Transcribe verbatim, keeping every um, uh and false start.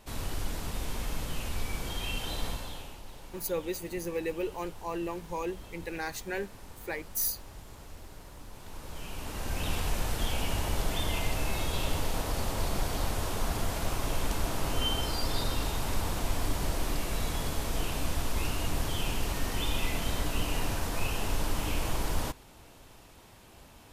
Service which is available on all long-haul international flights.